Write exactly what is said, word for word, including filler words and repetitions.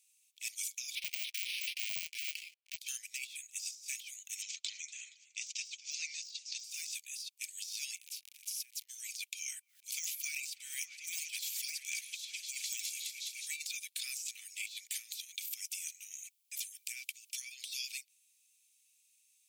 And with us, determination is essential in overcoming them. It's this willingness, decisiveness, and resilience that sets Marines apart. With our fighting spirit, we don't just fight battles, we win them. Marines are the constant our nation counts on to fight the unknown, and through adaptable problem solving,